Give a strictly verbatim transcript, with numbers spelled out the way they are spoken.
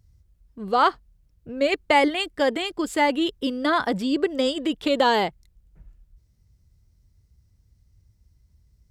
वाह्! में पैह्लें कदें कुसै गी इन्ना अजीब नेईं दिक्खे दा ऐ!